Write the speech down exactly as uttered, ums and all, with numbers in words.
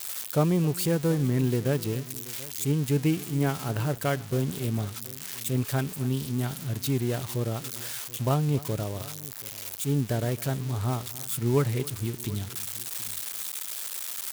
ᱠᱟᱹᱢᱤ ᱢᱩᱠᱷᱤᱭᱟᱹ ᱫᱚᱭ ᱢᱮᱱ ᱞᱮᱫᱟ ᱡᱮ ᱤᱧ ᱡᱩᱫᱤ ᱤᱧᱟᱹᱜ ᱟᱫᱷᱟᱨ ᱠᱟᱨᱰ ᱵᱟᱹᱧ ᱮᱢᱟ ᱮᱱᱠᱷᱟᱱ ᱩᱱᱤ ᱤᱧᱟᱹᱜ ᱟᱹᱨᱡᱤ ᱨᱮᱭᱟᱜ ᱦᱚᱨᱟ ᱵᱟᱝ ᱮ ᱠᱚᱨᱟᱣᱟ ᱾ ᱤᱧ ᱫᱟᱨᱟᱭᱠᱟᱱ ᱢᱟᱦᱟ ᱨᱩᱣᱟᱹᱲ ᱦᱮᱡ ᱦᱩᱭᱩᱜ ᱛᱤᱧᱟ ᱾